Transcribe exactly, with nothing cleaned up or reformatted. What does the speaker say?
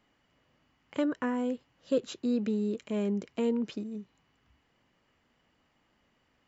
M I H E B and N P